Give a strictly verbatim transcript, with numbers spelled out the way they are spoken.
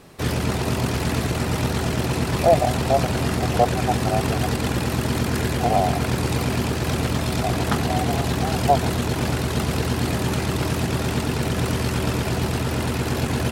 Eh, ma non è proprio non però un po'